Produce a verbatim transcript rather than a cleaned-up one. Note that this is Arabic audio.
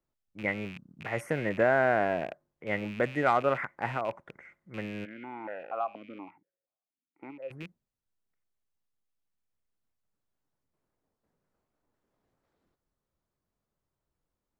يعني باحس إن ده يعني بادّي العضلة حقّها أكتر من إن أنا ألعب عضلة واحدة، فاهم قصدي؟